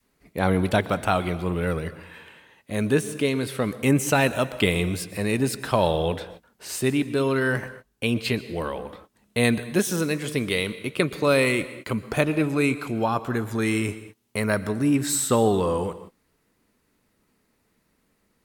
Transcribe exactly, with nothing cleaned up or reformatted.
Yeah, I mean, we talked about tile games a little bit earlier. And this game is from Inside Up Games, and it is called City Builder Ancient World. And this is an interesting game. It can play competitively, cooperatively, and I believe solo.